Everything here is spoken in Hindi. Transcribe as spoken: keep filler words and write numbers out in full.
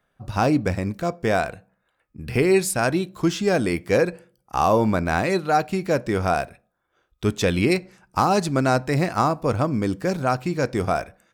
भाई बहन का प्यार, ढेर सारी खुशियां लेकर आओ मनाए राखी का त्योहार। तो चलिए आज मनाते हैं आप और हम मिलकर राखी का त्योहार।